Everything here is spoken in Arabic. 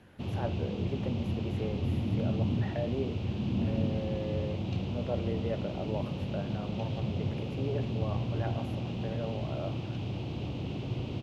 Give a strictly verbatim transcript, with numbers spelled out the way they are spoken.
صعب جدًا بالنسبة لي في في الوقت الحالي، آآ، نظرًا لضيق الوقت، فأنا مرغم بالكثير و ولا أستطيع